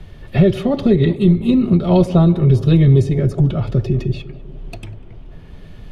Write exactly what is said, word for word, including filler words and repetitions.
Er hält Vorträge im In- und Ausland und ist regelmäßig als Gutachter tätig.